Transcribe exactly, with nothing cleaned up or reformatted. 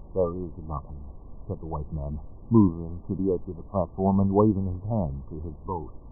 There is nothing, said the white man, moving to the edge of the platform and waving his hand to his boat.